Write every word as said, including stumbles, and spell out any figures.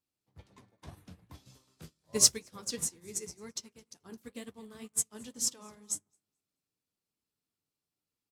This free concert series is your ticket to unforgettable nights under the stars.